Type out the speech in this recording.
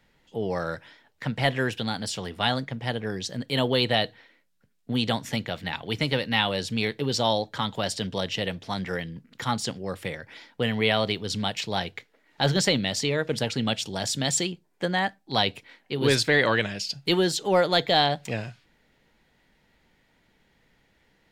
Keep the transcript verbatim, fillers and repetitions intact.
or competitors, but not necessarily violent competitors, and in a way that we don't think of now. We think of it now as mere, it was all conquest and bloodshed and plunder and constant warfare, when in reality it was much like, I was going to say messier, but it's actually much less messy than that. Like it was, it was very organized. It was, or like a, yeah.